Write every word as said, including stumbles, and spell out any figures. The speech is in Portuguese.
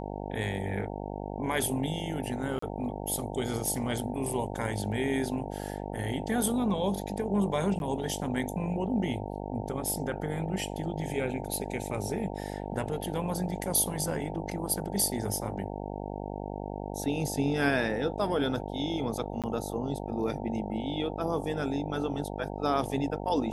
é, mais humilde, né? São coisas assim mais dos locais mesmo. É, e tem a Zona Norte, que tem alguns bairros nobres também, como o Morumbi. Então, assim, dependendo do estilo de viagem que você quer fazer, dá para eu te dar umas indicações aí do que você precisa, sabe? Sim, sim, é, eu tava olhando aqui umas acomodações pelo Airbnb e eu tava vendo ali mais ou menos perto da Avenida Paulista.